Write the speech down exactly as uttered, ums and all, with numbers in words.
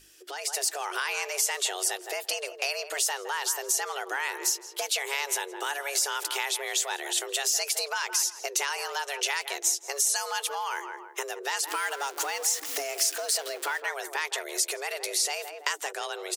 Place to score high-end essentials at fifty to eighty percent less than similar brands. Get your hands on buttery soft cashmere sweaters from just sixty bucks, Italian leather jackets, and so much more. And the best part about Quince, they exclusively partner with factories committed to safe, ethical, and